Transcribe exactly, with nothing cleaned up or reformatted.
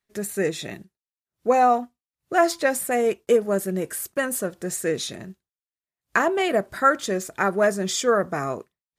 decision. Well, let's just say it was an expensive decision. I made a purchase I wasn't sure about,